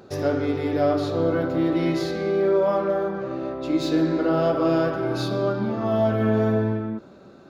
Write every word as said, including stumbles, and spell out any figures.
Stabilì la sorte di Sion, ci sembrava di sognare.